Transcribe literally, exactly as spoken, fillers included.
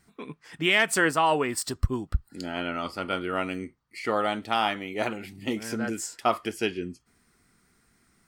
The answer is always to poop. I don't know. Sometimes you're running short on time and you gotta make yeah, some that's... tough decisions.